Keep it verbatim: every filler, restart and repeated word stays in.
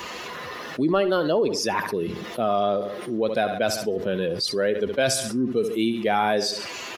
we might not know exactly uh, what that best bullpen is, right? The best group of eight guys